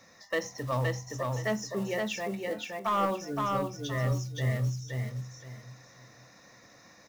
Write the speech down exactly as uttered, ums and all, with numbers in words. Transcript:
Festival, festival, successfully attracted thousands of jazz bands.